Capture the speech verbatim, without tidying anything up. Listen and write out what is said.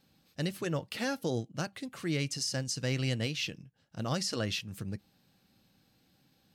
And if we're not careful, that can create a sense of alienation and isolation from the